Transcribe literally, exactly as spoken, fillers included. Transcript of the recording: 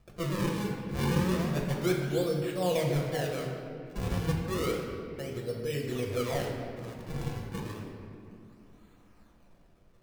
That's a good woman, you all on your father. Good. Making a baby of her own.